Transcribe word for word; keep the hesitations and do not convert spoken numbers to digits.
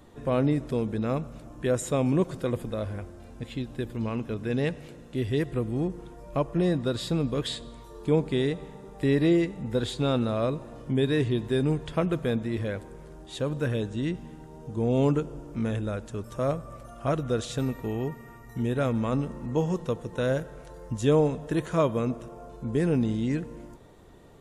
पानी तो बिना प्यासा मनुख तड़फदा है। अखीर ते फरमान करते ने कि हे प्रभु अपने दर्शन बख्श, क्योंकि तेरे दर्शनां नाल मेरे हिरदे नूं ठंड पैंदी है। शब्द है जी गोंड महला चौथा। हर दर्शन को मेरा मन बहुत तपता है, ज्यों त्रिखावंत बिन नीर